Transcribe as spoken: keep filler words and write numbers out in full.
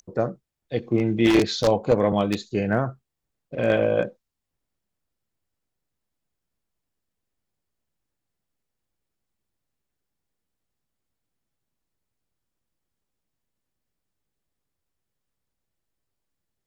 e quindi so che avrò mal di schiena. Eh,